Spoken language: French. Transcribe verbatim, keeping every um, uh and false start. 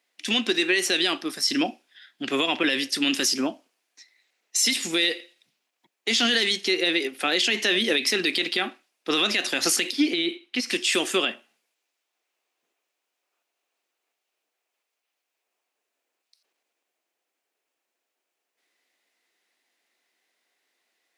tout le monde peut déballer sa vie un peu facilement. On peut voir un peu la vie de tout le monde facilement. Si tu pouvais échanger, la vie de, avec, enfin, échanger ta vie avec celle de quelqu'un pendant vingt-quatre heures, ça serait qui et qu'est-ce que tu en ferais?